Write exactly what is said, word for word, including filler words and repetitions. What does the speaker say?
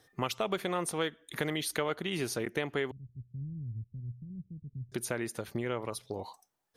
Масштабы финансово-экономического кризиса и темпы его специалистов мира врасплох.